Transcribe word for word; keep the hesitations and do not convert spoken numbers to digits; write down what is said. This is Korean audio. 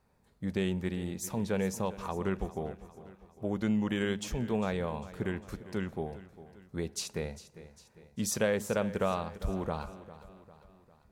유대인들이 성전에서 바울을 보고 모든 무리를 충동하여 그를 붙들고 외치되 이스라엘 사람들아 도우라.